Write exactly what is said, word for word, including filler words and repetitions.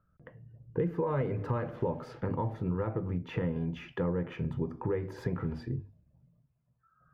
They fly in tight flocks and often rapidly change directions with great synchronicity.